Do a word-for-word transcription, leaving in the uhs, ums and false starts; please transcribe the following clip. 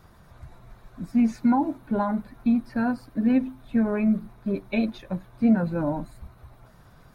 These small plant-eaters lived during the age of dinosaurs.